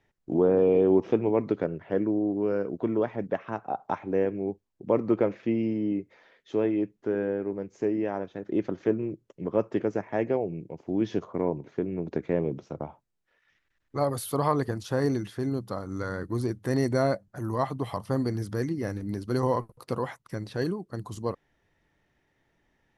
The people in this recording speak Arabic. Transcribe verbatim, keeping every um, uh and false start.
و- والفيلم برضو كان حلو، و- وكل واحد بيحقق أحلامه، وبرضو كان فيه شوية آه، رومانسية على مش عارف ايه. فالفيلم مغطي كذا حاجة ومفهوش إخرام، الفيلم متكامل بصراحة. لا بس بصراحة اللي كان شايل الفيلم بتاع الجزء التاني ده لوحده حرفيا بالنسبة لي، يعني بالنسبة لي هو أكتر واحد كان شايله كان كزبرة.